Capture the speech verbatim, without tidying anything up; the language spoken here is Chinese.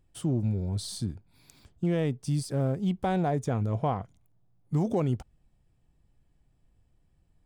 速模式。因为呃一般来讲的话，如果你